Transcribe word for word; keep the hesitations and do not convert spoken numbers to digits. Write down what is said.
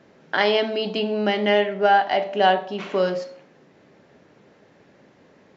I am meeting Minerva at Clarke Quay first.